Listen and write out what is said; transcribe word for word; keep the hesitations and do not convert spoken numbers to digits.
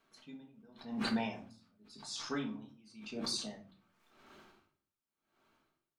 Too many built-in commands. It's extremely easy to extend.